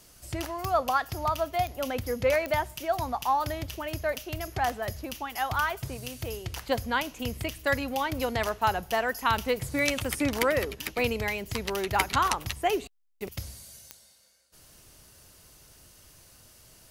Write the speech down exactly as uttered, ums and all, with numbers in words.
Subaru, a lot to love event. You'll make your very best deal on the all-new twenty thirteen Impreza two point oh i C V T. Just nineteen thousand six hundred thirty-one dollars. You'll never find a better time to experience a Subaru. Randy Marion Subaru dot com. Save